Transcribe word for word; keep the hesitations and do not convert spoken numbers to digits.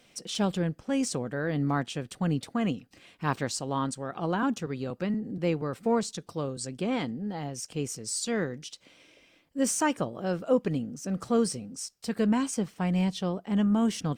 shelter-in-place order in March of twenty twenty. After salons were allowed to reopen, they were forced to close again as cases surged. The cycle of openings and closings took a massive financial and emotional